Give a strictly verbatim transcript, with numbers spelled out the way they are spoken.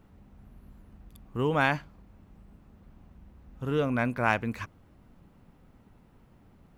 รู้ไหมเรื่องนั้นกลายเป็นข่าว